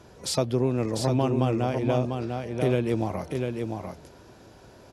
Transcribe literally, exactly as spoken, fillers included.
صدرونا الرهان مالنا إلى إلى الإمارات إلى الإمارات